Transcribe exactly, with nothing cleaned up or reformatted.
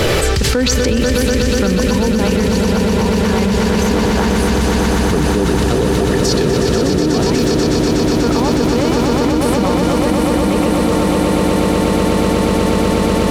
The first date from all-nighters of all time. From building teleports to for all the big and small moments that make